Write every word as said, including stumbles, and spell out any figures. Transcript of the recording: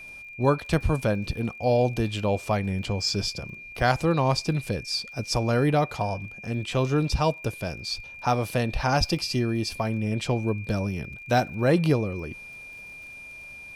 work to prevent an all-digital financial system. Catherine Austin Fitts at Solari dot com and Children's Health Defense have a fantastic series, Financial Rebellion, that regularly